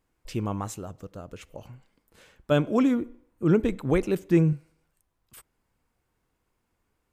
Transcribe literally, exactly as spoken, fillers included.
Thema Muscle-Up wird da besprochen. Beim Olympic Weightlifting